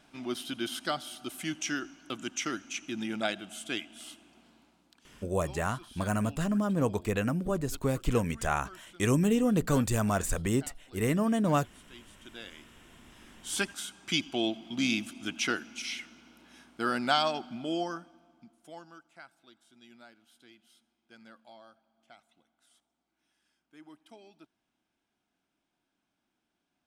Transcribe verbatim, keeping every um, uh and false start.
was to discuss the future of the church in the United States. Mugwaja magana matano ma mirongo kenda na mugwaja square kilometer iromerirwo ni county ya Marsabit ira ina unene wa six people leave the church. There are now more former Catholics in the United States than there are Catholics. They were told that